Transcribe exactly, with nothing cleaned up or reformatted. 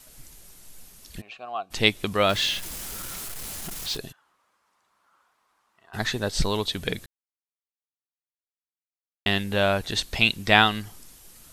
You're just gonna want to take the brush. Let's see. Actually, that's a little too big. And uh, just paint down